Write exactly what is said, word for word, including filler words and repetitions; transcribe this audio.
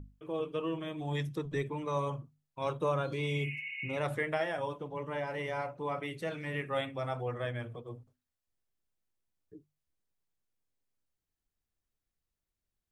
को जरूर मैं मूवीज तो देखूंगा। और और तो और अभी मेरा फ्रेंड आया, वो तो बोल रहा है अरे यार तू अभी चल मेरी ड्राइंग बना, बोल रहा है मेरे को तो।